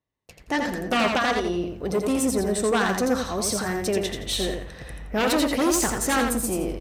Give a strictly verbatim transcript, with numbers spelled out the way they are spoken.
但可能到巴黎，我就第一次觉得说哇，真的好喜欢这个城市，然后就是可以想象自己